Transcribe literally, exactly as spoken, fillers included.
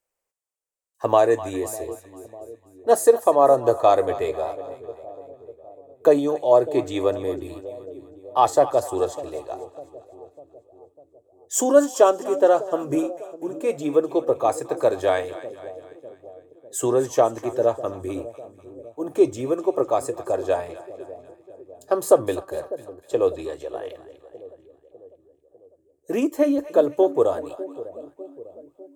ہمارے دیے سے نہ صرف ہمارا اندھکار مٹے گا، کئیوں اور کے جیون میں بھی آشا کا سورج کھلے گا۔ سورج چاند کی طرح ہم بھی ان کے جیون کو پرکاشت کر جائیں، سورج چاند کی طرح ہم بھی ان کے جیون کو پرکاشت کر جائیں، ہم سب مل کر چلو دیا جلائیں۔ ریت ہے یہ کلپوں پرانی،